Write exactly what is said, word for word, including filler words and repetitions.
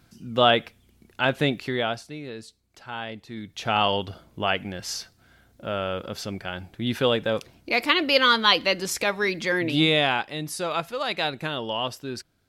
like, I think curiosity is tied to childlikeness uh, of some kind. Do you feel like that? Yeah, kind of being on like that discovery journey. Yeah, and so I feel like I kind of lost this